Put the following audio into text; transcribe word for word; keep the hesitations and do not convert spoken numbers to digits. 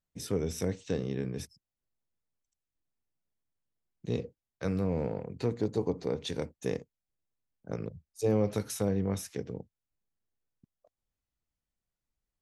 そうです。秋田にいるんです。で、あの、東京とことは違って、あの、自然はたくさんありますけど、